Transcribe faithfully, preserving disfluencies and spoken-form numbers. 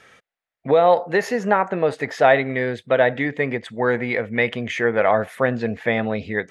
Well, this is not the most exciting news, but I do think it's worthy of making sure that our friends and family hear